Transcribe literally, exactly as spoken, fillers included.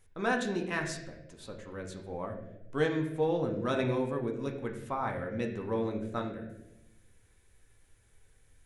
Imagine the aspect of such a reservoir, brim-full and running over with liquid fire amid the rolling thunder.